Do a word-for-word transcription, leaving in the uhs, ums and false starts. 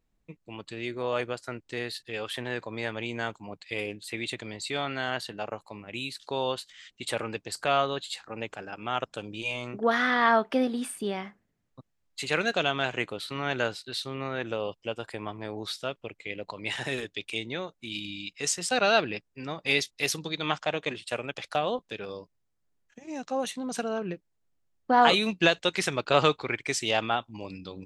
Como te digo, hay bastantes eh, opciones de comida marina, como el ceviche que mencionas, el arroz con mariscos, chicharrón de pescado, chicharrón de calamar también. ¡Guau! ¡Qué delicia! Chicharrón de calamar es rico, es uno de las, es uno de los platos que más me gusta porque lo comía desde pequeño y es, es agradable, ¿no? Es, es un poquito más caro que el chicharrón de pescado, pero eh, acaba siendo más agradable. ¡Guau! Hay un plato que se me acaba de ocurrir que se llama mondonguito.